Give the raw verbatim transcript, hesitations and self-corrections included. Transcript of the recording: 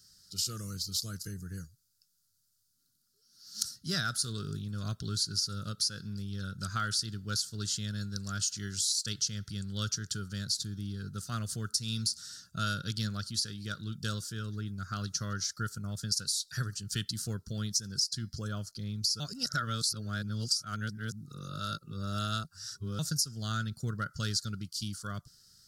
DeSoto is the slight favorite here. Yeah, absolutely. You know, Opelousas uh, upsetting the uh, the higher seeded West Feliciana and then last year's state champion Lutcher to advance to the uh, the Final Four teams. Uh, again, like you said, you got Luke Delafield leading a highly charged Griffin offense that's averaging fifty-four points in its two playoff games. So, uh, offensive line and quarterback play is going to be key for Opelousas.